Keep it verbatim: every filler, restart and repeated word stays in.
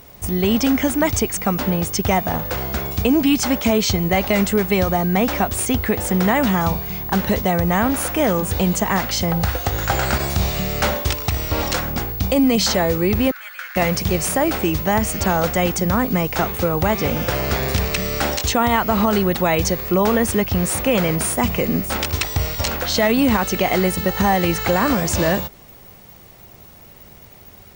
leading cosmetics companies together. In Beautification, they're going to reveal their makeup secrets and know-how and put their renowned skills into action. In this show, Ruby and Millie are going to give Sophie versatile day-to-night makeup for a wedding, try out the Hollywood way to flawless-looking skin in seconds, show you how to get Elizabeth Hurley's glamorous look,